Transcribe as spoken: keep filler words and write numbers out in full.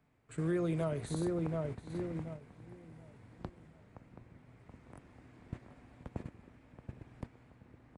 It's really nice, really nice, really nice.